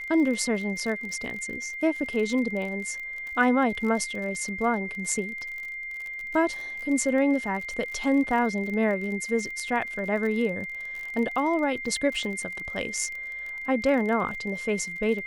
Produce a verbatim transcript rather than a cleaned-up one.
Under certain circumstances, if occasion demands, I might muster a sublime conceit. But, considering the fact that ten thousand Americans visit Stratford every year, and all write descriptions of the place, I dare not, in the face of Baedeker,